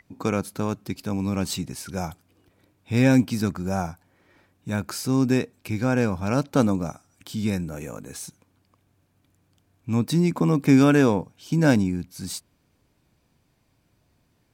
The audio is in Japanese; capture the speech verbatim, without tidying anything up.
から伝わってきたものらしいですが、平安貴族が薬草で汚れを払ったのが起源のようです。後にこの汚れを雛に移し、